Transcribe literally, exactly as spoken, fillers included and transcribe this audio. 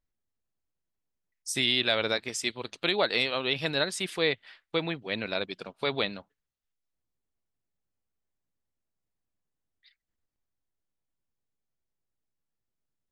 Sí, la verdad que sí, porque, pero igual, eh, en general sí fue, fue muy bueno el árbitro, fue bueno.